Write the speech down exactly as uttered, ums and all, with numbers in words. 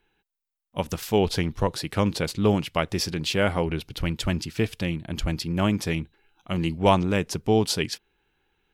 Of the fourteen proxy contests launched by dissident shareholders between twenty fifteen and twenty nineteen, only one led to board seats.